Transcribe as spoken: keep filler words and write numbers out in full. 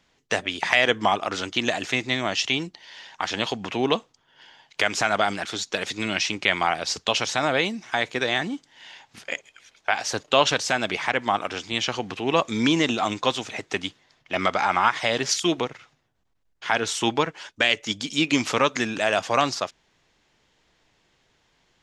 ده بيحارب مع الارجنتين ل ألفين واتنين وعشرين عشان ياخد بطوله. كام سنه بقى من ألفين وستة ل ألفين واتنين وعشرين؟ كام، على ستاشر سنه باين حاجه كده يعني. ف ستاشر سنه بيحارب مع الارجنتين عشان ياخد بطوله. مين اللي انقذه في الحته دي؟ لما بقى معاه حارس سوبر. حارس سوبر بقت يجي, يجي انفراد لفرنسا